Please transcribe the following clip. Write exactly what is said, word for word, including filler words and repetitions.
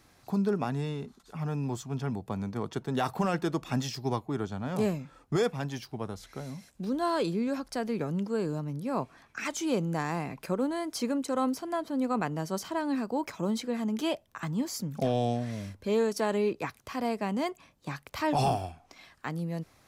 약혼들 많이 하는 모습은 잘 못 봤는데 어쨌든 약혼할 때도 반지 주고받고 이러잖아요. 네. 왜 반지 주고받았을까요? 문화인류학자들 연구에 의하면요. 아주 옛날 결혼은 지금처럼 선남선녀가 만나서 사랑을 하고 결혼식을 하는 게 아니었습니다. 어. 배우자를 약탈해가는 약탈혼 어. 아니면